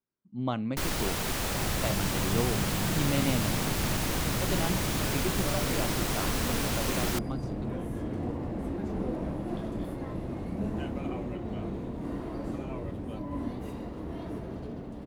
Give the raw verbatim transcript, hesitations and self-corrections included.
มันไม่ใช่ตัวคุณแต่มันเป็นโลกที่ไม่แน่นอนเพราะฉะนั้นสิ่งที่คุณต้องพยายามศึกษามันเหมือนกับเวลาคุณมาซื้อ